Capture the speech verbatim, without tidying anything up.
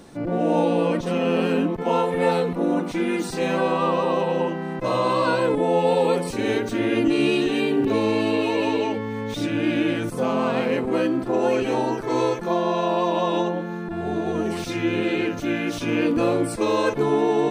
我真茫然不知晓，但我却知你引导，实在稳妥又可靠，不是只是能测度。